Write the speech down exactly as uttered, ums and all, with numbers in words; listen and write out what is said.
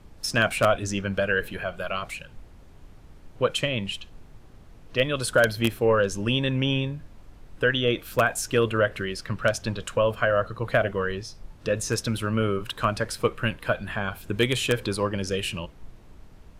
Snapshot is even better if you have that option. What changed? Daniel describes v four as lean and mean, thirty-eight flat skill directories compressed into twelve hierarchical categories, dead systems removed, context footprint cut in half. The biggest shift is organizational.